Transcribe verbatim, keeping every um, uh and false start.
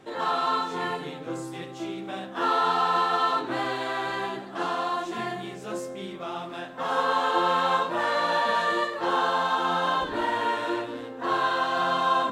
Všichni dosvědčíme amen, amen. Všichni zaspíváme amen, amen, amen.